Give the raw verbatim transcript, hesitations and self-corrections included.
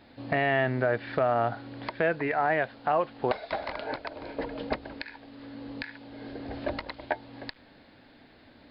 and I've uh, fed the I F output